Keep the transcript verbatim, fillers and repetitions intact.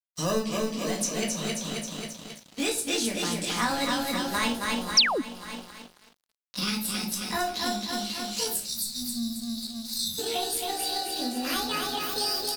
Okay, let's get it. This is your vitality for life. That's it. Okay.